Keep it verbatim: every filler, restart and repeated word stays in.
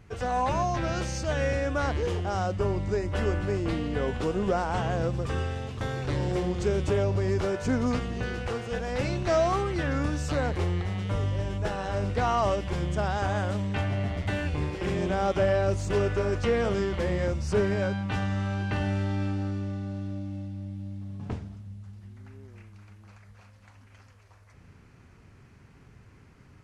It's all the same. I don't think you and me are gonna rhyme. Won't you tell me the truth? 'Cause it ain't no use, and I got the time. And now that's what the jelly man said.